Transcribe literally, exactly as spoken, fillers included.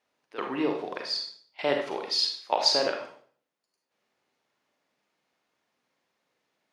the real voice, head voice, falsetto.